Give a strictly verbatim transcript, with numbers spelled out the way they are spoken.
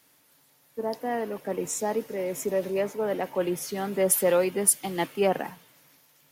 Trata de localizar y predecir el riesgo de la colisión de asteroides en la Tierra.